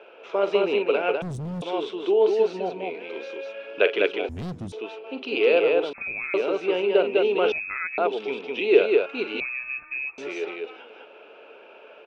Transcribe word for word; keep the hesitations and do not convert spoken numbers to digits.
fazem lembrar os nossos doces momentos, daqueles momentos em que éramos crianças e ainda nem imaginávamos que um dia iria ser.